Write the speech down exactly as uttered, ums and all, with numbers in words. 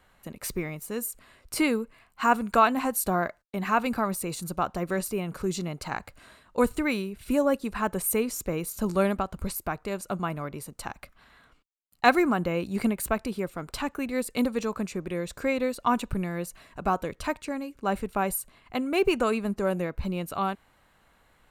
and experiences. Two, haven't gotten a head start in having conversations about diversity and inclusion in tech. Or three, feel like you've had the safe space to learn about the perspectives of minorities in tech. Every Monday, you can expect to hear from tech leaders, individual contributors, creators, entrepreneurs about their tech journey, life advice, and maybe they'll even throw in their opinions on